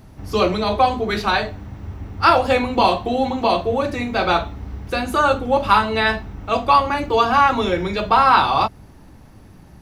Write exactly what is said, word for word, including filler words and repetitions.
ส่วนมึงเอากล้องกูไปใช้อ้าวโอเคมึงบอกกูมึงบอกกูว่าจริงแต่แบบเซนเซอร์กูว่าพังไงแล้วกล้องแม่งตัวห้าหมื่นมึงจะบ้าเหรอ